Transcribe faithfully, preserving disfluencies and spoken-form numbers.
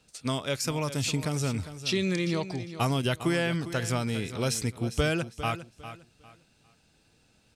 No, jak sa volá ten Shinkansen? Shinrin-yoku. Áno, ďakujem, takzvaný lesný kúpeľ. A